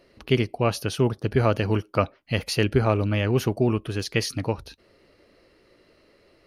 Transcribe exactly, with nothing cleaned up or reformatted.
kirikuaasta suurte pühade hulka ehk sel pühal on meie usukuulutuses keskne koht.